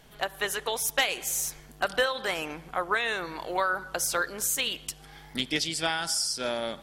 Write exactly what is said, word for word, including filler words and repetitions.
A physical space, a building, a room, or a certain seat. Někteří z vás